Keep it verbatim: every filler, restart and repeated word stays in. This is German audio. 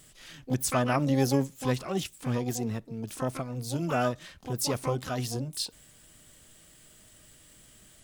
mit zwei Namen, die wir so vielleicht auch nicht vorhergesehen hätten, mit Vorfang und Sünder plötzlich erfolgreich sind.